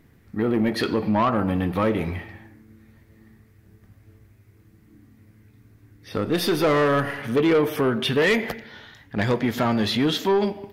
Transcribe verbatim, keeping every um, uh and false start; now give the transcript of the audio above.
Really makes it look modern and inviting. So this is our video for today, and I hope you found this useful.